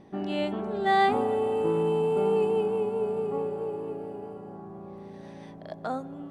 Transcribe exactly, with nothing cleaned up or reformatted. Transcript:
nhận lấy ân